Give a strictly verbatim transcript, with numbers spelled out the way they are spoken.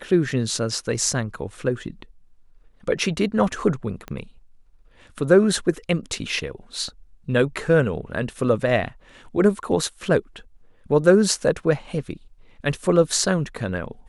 conclusions as they sank or floated. But she did not hoodwink me, for those with empty shells, no kernel and full of air, would of course float, while those that were heavy and full of sound kernel